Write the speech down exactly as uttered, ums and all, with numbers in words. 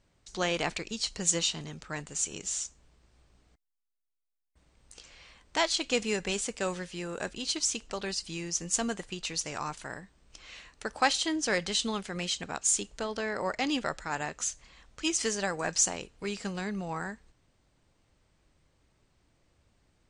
displayed after each position in parentheses. That should give you a basic overview of each of SeqBuilder's views and some of the features they offer. For questions or additional information about SeqBuilder or any of our products, please visit our website where you can learn more